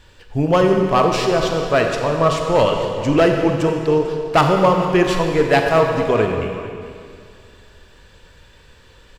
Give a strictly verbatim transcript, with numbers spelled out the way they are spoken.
হুমায়ুন পারস্যে আসার প্রায় ছয় মাস পর জুলাই পর্যন্ত তাহমাম্পের সঙ্গে দেখা অবধি করেননি।